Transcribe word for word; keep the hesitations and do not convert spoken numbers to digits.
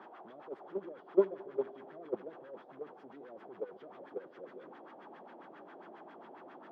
Nach der Krüger Krone von der Brutale Blatthaus nutzten die erste deutsche Abwehrstelle.